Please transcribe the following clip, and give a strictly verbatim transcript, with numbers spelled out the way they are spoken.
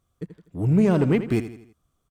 உண்மையாலுமே பேர்